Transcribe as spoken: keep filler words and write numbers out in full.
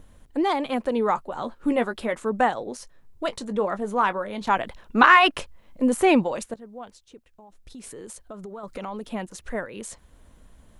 And then Anthony Rockwell, who never cared for bells, went to the door of his library and shouted, "Mike!" in the same voice that had once chipped off pieces of the welkin on the Kansas prairies.